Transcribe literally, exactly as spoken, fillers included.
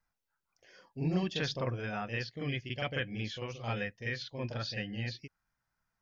Un nou gestor de dades que unifica permisos, aletes, contrasenyes i